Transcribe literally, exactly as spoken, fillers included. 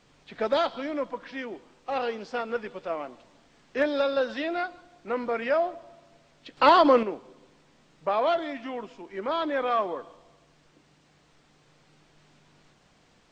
چې کدا خویونه پکښې وو هغه انسان نه دی په تاوان کې الا الذین نمبر یو چې آمنو باور یې جوړ شو ایمان یې راوړ